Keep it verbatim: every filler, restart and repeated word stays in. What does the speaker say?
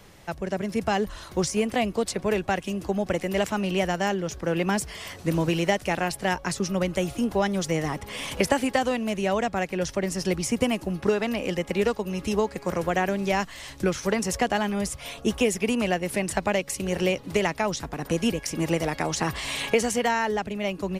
La puerta principal o si entra en coche por el parking, como pretende la familia, dada los problemas de movilidad que arrastra a sus noventa y cinco años de edad. Está citado en media hora para que los forenses le visiten y comprueben el deterioro cognitivo que corroboraron ya los forenses catalanes y que esgrime la defensa para eximirle de la causa, para pedir eximirle de la causa. Esa será la primera incógnita.